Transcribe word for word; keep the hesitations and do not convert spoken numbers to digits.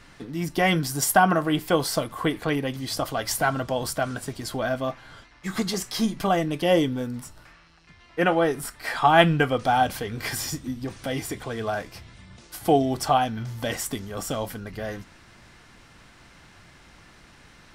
these games, the stamina refills so quickly. They give you stuff like stamina bottles, stamina tickets, whatever. You can just keep playing the game, and in a way it's kind of a bad thing because you're basically like full time investing yourself in the game.